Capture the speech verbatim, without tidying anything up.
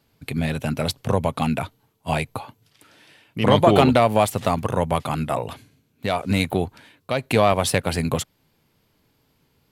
me eletään tällaista propaganda-aikaa. Niin propagandaan vastataan propagandalla. Ja niin kuin kaikki on aivan sekaisin, koska